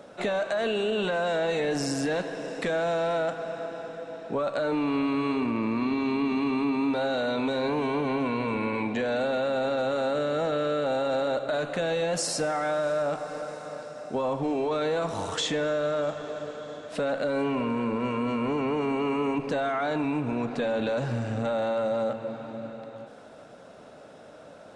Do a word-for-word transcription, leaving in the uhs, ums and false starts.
كألا يزكى وأما من جاءك يسعى وهو يخشى فأنت عنه تلهى